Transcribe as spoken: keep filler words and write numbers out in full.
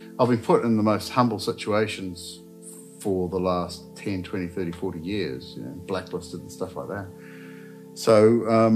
I've been put in the most humble situations for the last ten, twenty, thirty, forty years, you know, blacklisted and stuff like that. So, um,